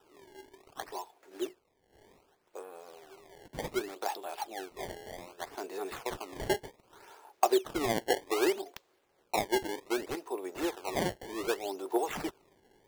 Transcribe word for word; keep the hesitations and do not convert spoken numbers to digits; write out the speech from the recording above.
عطلة اللي أخوي المذبح الله يرحمه كان des années soixante avait pris un porte-bonne pour lui dire voilà, nous avons de grosses